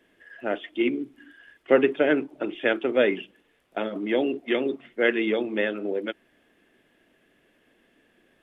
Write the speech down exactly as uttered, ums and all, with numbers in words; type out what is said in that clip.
a scheme for to try and incentivise um, young, young, fairly young men and women